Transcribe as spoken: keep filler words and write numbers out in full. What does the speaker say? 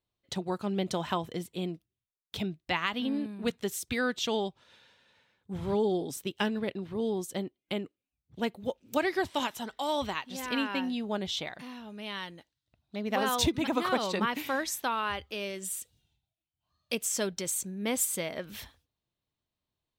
to work on mental health is in combating mm. with the spiritual rules, the unwritten rules. And, and like, wh- what are your thoughts on all that? Just yeah. anything you want to share. Oh, man. Maybe that well, was too big of a no, question. My first thought is it's so dismissive